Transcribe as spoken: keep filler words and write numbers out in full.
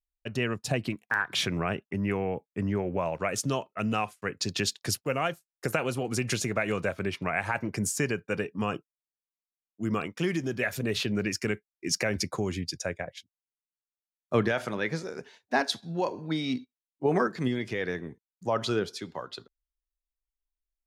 idea of taking action, right, in your in your world, right? It's not enough for it to just, because when I've, because that was what was interesting about your definition, right? I hadn't considered that it might, we might include in the definition that it's going to, it's going to cause you to take action. Oh, definitely. Because that's what we, when we're communicating, largely there's two parts of it.